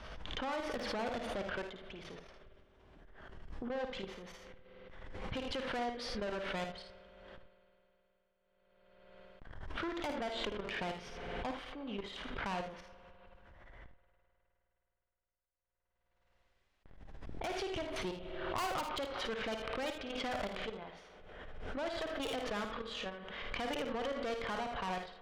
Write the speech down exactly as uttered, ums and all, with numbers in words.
toys as well as decorative pieces. Wall pieces, picture frames, mirror frames. Fruit and vegetable trays, often used for prizes. As you can see, all objects reflect great detail and finesse. Most of the examples shown carry a modern-day color palette